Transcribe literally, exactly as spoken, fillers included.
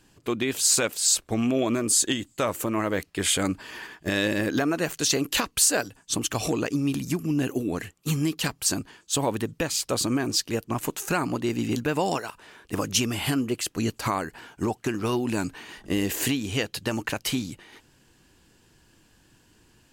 Odysseus på månens yta för några veckor sedan eh, lämnade efter sig en kapsel som ska hålla i miljoner år. Inne i kapseln så har vi det bästa som mänskligheten har fått fram och det vi vill bevara. Det var Jimi Hendrix på gitarr, rock'n'rollen, eh, frihet, demokrati.